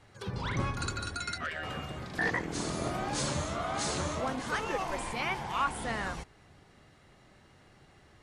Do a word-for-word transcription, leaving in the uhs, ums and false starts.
one hundred percent awesome!